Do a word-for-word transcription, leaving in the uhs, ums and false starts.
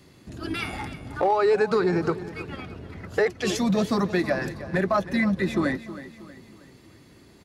ओ ये दे दो, ये दे दो। एक टिश्यू दो सौ रुपए का है, मेरे पास तीन टिश्यू है।